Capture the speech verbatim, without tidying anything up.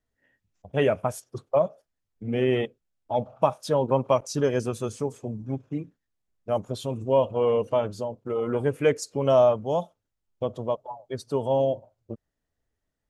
Après, il n'y a pas ça, mais en partie, en grande partie, les réseaux sociaux font beaucoup. J'ai l'impression de voir, euh, par exemple, le réflexe qu'on a à avoir quand on va pas au restaurant